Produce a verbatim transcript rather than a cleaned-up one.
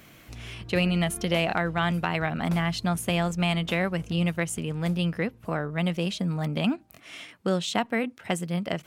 Joining us today are Ron Byram, a National Sales Manager with University Lending Group for Renovation Lending, Will Shepard, President of